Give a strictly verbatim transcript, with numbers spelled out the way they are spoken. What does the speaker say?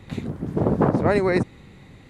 So anyways,